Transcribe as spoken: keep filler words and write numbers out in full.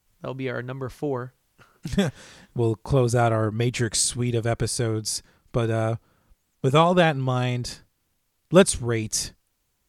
That'll be our number four. We'll close out our Matrix suite of episodes. But uh, with all that in mind, let's rate